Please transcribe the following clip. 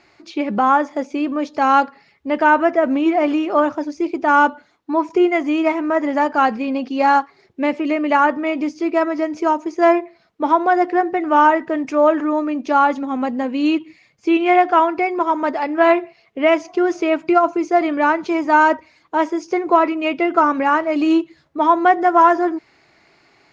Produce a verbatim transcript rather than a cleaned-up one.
शहबाज हसीब मुश्ताक, नकाबत अमीर अली और खसूसी खिताब मुफ्ती नज़ीर अहमद रज़ा कादरी ने किया। महफिल मिलाद में district emergency officer Mohammad Akram पिनवार, control room in charge Mohammad नवीर, senior accountant Mohammad Anwar, rescue safety officer Imran Shahzad, assistant coordinator Kamran Ali, Mohammad Nawaz और